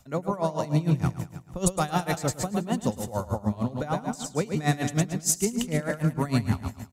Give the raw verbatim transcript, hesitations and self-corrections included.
and overall immune health. Postbiotics are fundamental for hormonal balance, weight management, skin care, and brain health.